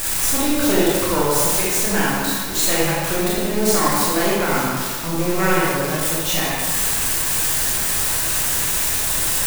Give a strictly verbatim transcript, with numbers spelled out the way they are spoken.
Some include, of course, a fixed amount which they have prudently resolved to lay down on the arrival of the cheque.